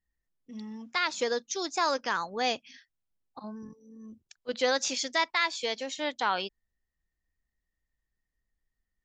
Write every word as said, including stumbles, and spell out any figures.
嗯，大学的助教的岗位，嗯，我觉得其实在大学就是找一